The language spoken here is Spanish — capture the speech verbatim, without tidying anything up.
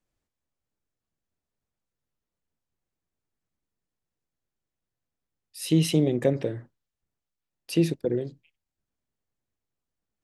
Sí, sí, me encanta. Sí, súper bien.